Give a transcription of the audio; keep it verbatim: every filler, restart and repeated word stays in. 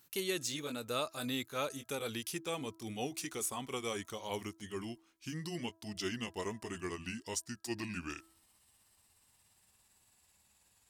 ಆಕೆಯ ಜೀವನದ ಅನೇಕ ಇತರ ಲಿಖಿತ ಮತ್ತು ಮೌಖಿಕ ಸಾಂಪ್ರದಾಯಿಕ ಆವೃತ್ತಿಗಳು ಹಿಂದೂ ಮತ್ತು ಜೈನ ಪರಂಪರೆಗಳಲ್ಲಿ ಅಸ್ತಿತ್ವದಲ್ಲಿವೆ.